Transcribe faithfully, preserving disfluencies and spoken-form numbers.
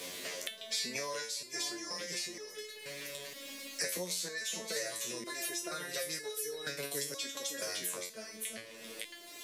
Signore e signori e signori, è forse superfluo manifestare la mia emozione per questa circostanza.